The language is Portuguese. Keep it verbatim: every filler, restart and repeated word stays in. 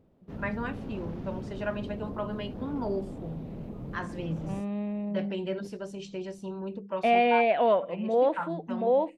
mas não é fio. Então, você geralmente vai ter um problema aí com mofo, às vezes. Hum. Dependendo se você esteja, assim, muito próximo. É, ó, mofo, então... mofo,